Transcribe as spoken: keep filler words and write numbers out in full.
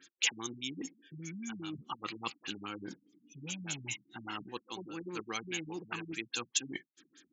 can you? Mm-hmm. Um, I would love to know yeah. uh, what on the, the roadmap will be itself too.